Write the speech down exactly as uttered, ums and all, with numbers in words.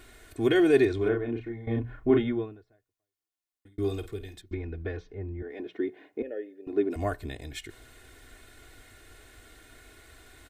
whatever that is, whatever industry you're in, what are you willing to sacrifice? Are you willing to put into being the best in your industry? And are you even leaving a mark in that industry?